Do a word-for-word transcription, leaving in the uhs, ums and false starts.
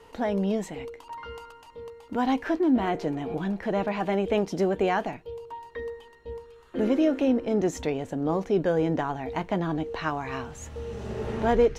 playing music. But I couldn't imagine that one could ever have anything to do with the other. The video game industry is a multi-billion dollar economic powerhouse, but it